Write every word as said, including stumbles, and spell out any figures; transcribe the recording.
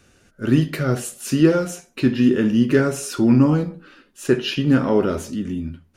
Rika scias, ke ĝi eligas sonojn, sed ŝi ne aŭdas ilin.